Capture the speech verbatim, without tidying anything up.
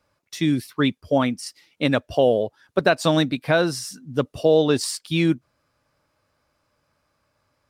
two, three points in a poll, but that's only because the poll is skewed